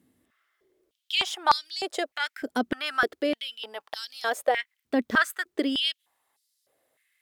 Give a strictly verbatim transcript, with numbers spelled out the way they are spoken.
किश मामलें च पक्ख अपने मतभेदें गी नपटाने आस्तै तटस्थ त्रिये